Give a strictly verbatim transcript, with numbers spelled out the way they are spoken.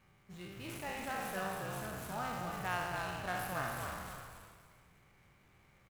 de fiscalização das sanções no caso de infrações.